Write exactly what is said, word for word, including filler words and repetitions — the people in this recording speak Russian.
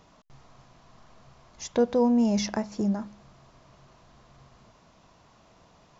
что ты умеешь афина